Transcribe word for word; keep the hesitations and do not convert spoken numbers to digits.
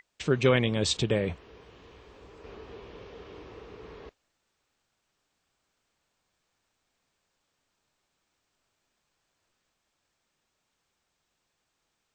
for joining us today.